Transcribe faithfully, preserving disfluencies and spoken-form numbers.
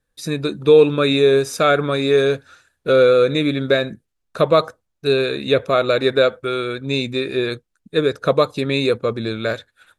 Hepsini do- dolmayı, sarmayı, e, ne bileyim ben, kabak e, yaparlar ya da e, neydi? E, evet, kabak yemeği yapabilirler.